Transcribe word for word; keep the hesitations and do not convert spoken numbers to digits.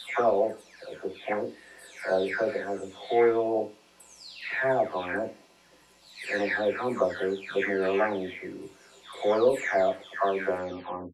skull at this point. Uh, you take it has a coil cap on it, and it has humbuckers that are allowed to. Coil caps are done on